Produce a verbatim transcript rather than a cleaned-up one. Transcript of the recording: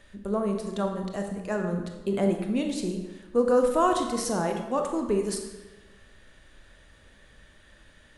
belonging to the dominant ethnic element in any community will go far to decide what will be the